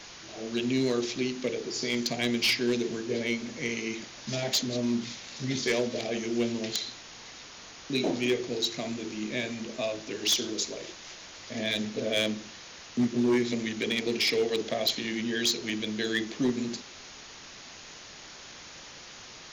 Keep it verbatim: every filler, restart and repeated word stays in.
uh, renew our fleet, but at the same time ensure that we're getting a maximum resale value when those fleet vehicles come to the end of their service life. And um, we believe, and we've been able to show over the past few years, that we've been very prudent